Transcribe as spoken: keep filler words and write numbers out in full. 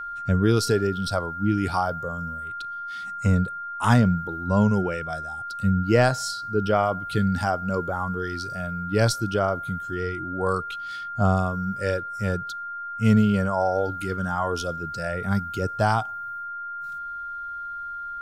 And real estate agents have a really high burn rate. And I am blown away by that. And yes, the job can have no boundaries. And yes, the job can create work um, at, at any and all given hours of the day. And I get that.